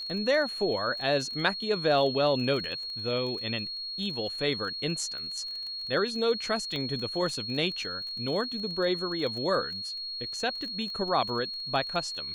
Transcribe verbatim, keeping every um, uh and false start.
And therefore, as Machiavel well noteth, though in an evil-favoured instance, there is no trusting to the force of nature, nor to the bravery of words, except it be corroborate by custom.